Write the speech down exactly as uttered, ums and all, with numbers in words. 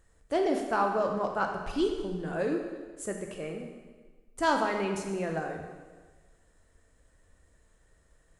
"Then if thou wilt not that the people know," said the king, "tell thy name to me alone."